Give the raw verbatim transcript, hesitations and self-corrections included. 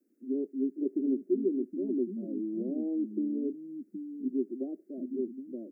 you'll, you'll, what you're going to see in the film is a long period. You just watch that, just that